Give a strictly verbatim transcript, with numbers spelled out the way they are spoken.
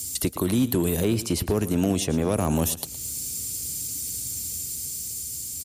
Liidu ja Eesti Spordimuuseumi varamust.